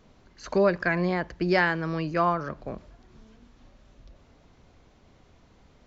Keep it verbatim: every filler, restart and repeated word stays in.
сколько лет пьяному ежику